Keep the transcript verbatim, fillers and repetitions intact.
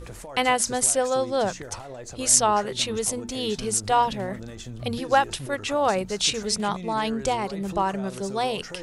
And as Messala looked, he saw that she was indeed his daughter, and he wept for joy that she was not lying dead in the bottom of the lake.